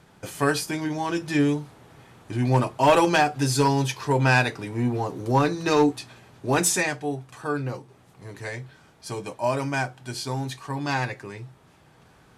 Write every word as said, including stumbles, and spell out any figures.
the first thing we want to do is we want to auto map the zones chromatically. We want one note, one sample per note. Okay, so the auto map the zones chromatically.